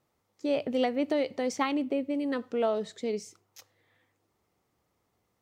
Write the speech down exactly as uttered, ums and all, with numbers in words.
Και δηλαδή το, το A Shiny Day δεν είναι απλώς, ξέρεις,